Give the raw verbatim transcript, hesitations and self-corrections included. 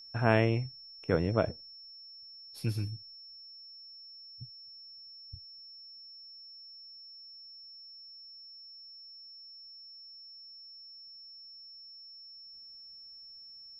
hay, kiểu như vậy.